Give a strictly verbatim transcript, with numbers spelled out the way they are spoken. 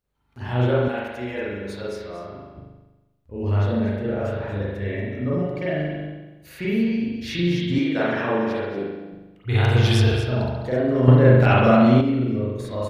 عجبنا كتير المسلسل، وعجبنا كتير آخر حلقتين، إنه ممكن في شيء جديد عم يحاولوا يجربوه بهذا الجزء. كأنه هن تعبانين من القصص